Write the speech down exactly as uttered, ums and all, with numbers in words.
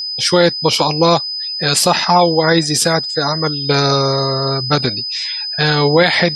شوية ما شاء الله آآ صحة وعايز يساعد في عمل بدني. آآ واحد